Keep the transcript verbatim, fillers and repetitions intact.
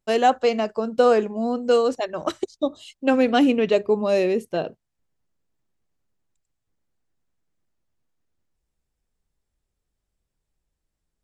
de la pena con todo el mundo, o sea, no, no, no me imagino ya cómo debe estar.